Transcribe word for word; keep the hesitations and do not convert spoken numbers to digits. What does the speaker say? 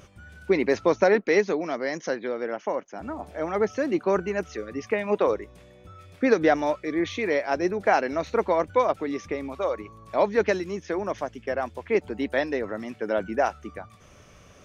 Quindi per spostare il peso uno pensa di avere la forza, no, è una questione di coordinazione, di schemi motori. Qui dobbiamo riuscire ad educare il nostro corpo a quegli schemi motori. È ovvio che all'inizio uno faticherà un pochetto, dipende ovviamente dalla didattica.